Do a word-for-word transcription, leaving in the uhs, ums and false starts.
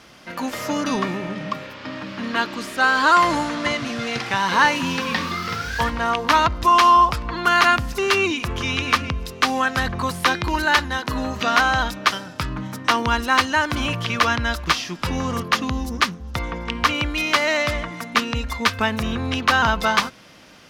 Kufuru na kusahau umeniweka hai. Ona wapo marafiki wanakosa kula na kuvaa, hawalalamiki wanakushukuru tu. Mimi eh, nilikupa nini baba?